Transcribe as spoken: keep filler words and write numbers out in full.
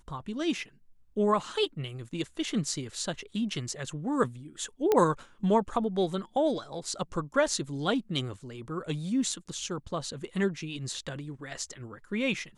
population, or a heightening of the efficiency of such agents as were of use, or, more probable than all else, a progressive lightening of labor, a use of the surplus of energy in study, rest, and recreation.